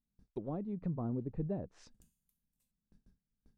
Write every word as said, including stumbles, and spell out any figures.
But why do you combine with the cadets?